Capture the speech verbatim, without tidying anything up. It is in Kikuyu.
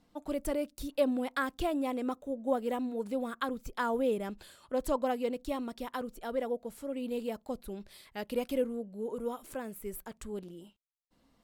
Kuri tariki emwe a Kenya ni makungwagira muthi wa aruti a wira rotongoragio ni kiama kia aruti a wira guko bururi-ini gia Kotu kiria kiri rungu rwa Francis Atwoli.